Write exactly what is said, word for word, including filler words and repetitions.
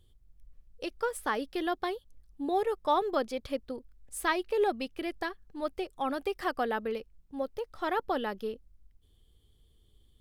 ଏକ ସାଇକେଲ ପାଇଁ ମୋର କମ୍ ବଜେଟ୍ ହେତୁ ସାଇକେଲ ବିକ୍ରେତା ମୋତେ ଅଣଦେଖା କଲାବେଳେ ମୋତେ ଖରାପ ଲାଗେ।